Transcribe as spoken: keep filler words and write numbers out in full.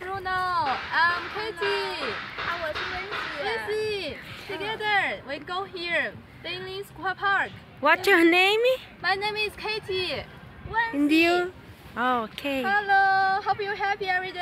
Bruno, I'm Katie. I was Lindsay. Together we go here, Daily Square Park. What's your name? My name is Katie. And you? Oh, okay. Hello. Hope you're happy every day.